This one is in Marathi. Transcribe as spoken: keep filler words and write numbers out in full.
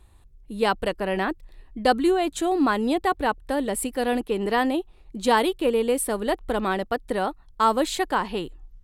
या प्रकरणात डब्ल्यूएचओ मान्यताप्राप्त लसीकरण केंद्राने जारी केलेले सवलत प्रमाणपत्र आवश्यक आहे.